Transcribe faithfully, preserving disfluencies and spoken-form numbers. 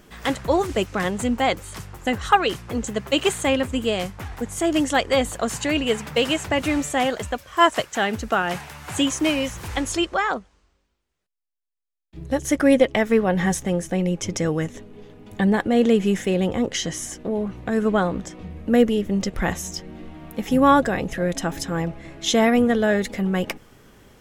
and all the big brands in beds. So hurry into the biggest sale of the year. With savings like this, Australia's biggest bedroom sale is the perfect time to buy. See snooze and sleep well. Let's agree that everyone has things they need to deal with, and that may leave you feeling anxious or overwhelmed, maybe even depressed. If you are going through a tough time, sharing the load can make